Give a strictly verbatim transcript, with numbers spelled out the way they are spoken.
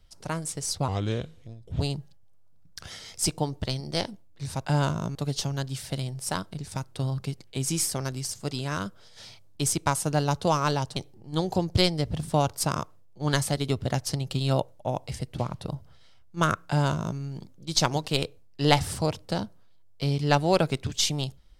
transessuale in cui si comprende il fatto uh, che c'è una differenza, il fatto che esiste una disforia e si passa dal lato A al lato B. Non comprende per forza una serie di operazioni che io ho effettuato, ma um, diciamo che l'effort e il lavoro che tu ci metti